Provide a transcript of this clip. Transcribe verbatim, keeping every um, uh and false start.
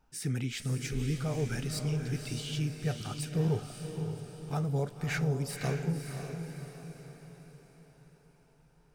Семирічного чоловіка у вересні дві тисячі п'ятнадцятого року. Пан Ворд пішов у відставку